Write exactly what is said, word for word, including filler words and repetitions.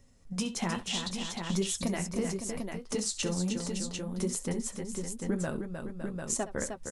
detached, detached, disconnected, disconnected, disjoined, disjoined, distant, distant, remote, remote, remote, separate,